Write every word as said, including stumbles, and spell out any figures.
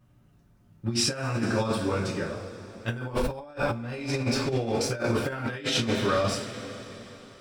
we sat under God's Word together. And there were five amazing talks that were foundational for us